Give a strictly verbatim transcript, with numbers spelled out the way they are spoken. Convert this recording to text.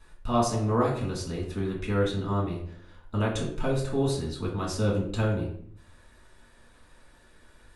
passing miraculously through the Puritan army, and I took post horses with my servant Tony.